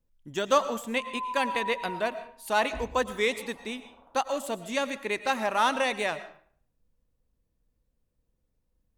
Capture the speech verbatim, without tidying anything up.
ਜਦੋਂ ਉਸਨੇ ਇੱਕ ਘੰਟੇ ਦੇ ਅੰਦਰ ਸਾਰੀ ਉਪਜ ਵੇਚ ਦਿੱਤੀ ਤਾਂ ਉਹ ਸਬਜ਼ੀਆਂ ਵਿਕਰੇਤਾ ਹੈਰਾਨ ਰਹਿ ਗਿਆ।